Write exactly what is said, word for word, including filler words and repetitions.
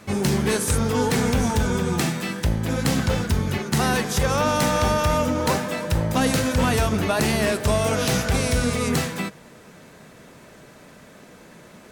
Ayırmayam beni koş